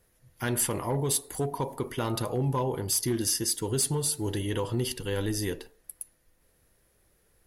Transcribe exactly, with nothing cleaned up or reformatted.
Ein von August Prokop geplanter Umbau im Stil des Historismus wurde jedoch nicht realisiert.